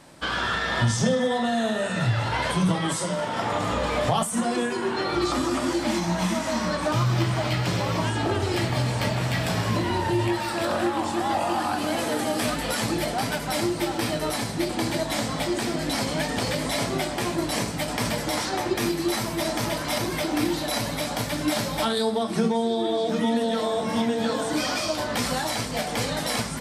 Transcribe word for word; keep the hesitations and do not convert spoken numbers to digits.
Je vous ramène tout en douceur. Voici la rue. Allez, embarquement immédiat, immédiat.